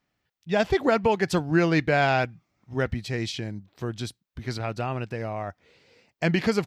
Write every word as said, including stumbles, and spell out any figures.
Yeah, I think Red Bull gets a really bad reputation for just because of how dominant they are. And because of